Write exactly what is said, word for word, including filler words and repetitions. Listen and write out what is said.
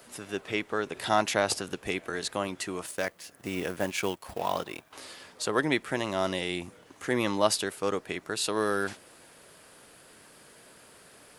of the paper, the contrast of the paper is going to affect the eventual quality. So we're going to be printing on a premium luster photo paper, so we're